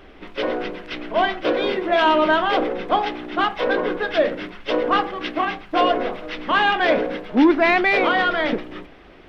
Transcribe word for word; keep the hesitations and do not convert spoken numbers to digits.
Going easy, Alabama. Don't stop, Mississippi. Possum Point, Georgia. Miami. Who's Amy? Miami.